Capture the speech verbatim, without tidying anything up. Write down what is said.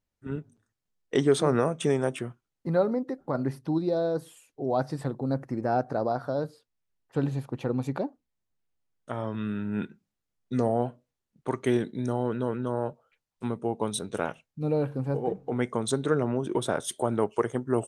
Ujú. Ellos son, ¿no? Chino y Nacho. Y normalmente cuando estudias o haces alguna actividad, trabajas, ¿sueles escuchar música? Am, no, porque no, no, no, no me puedo concentrar. ¿No lo alcanzaste? O, o me concentro en la música, o sea, cuando, por ejemplo,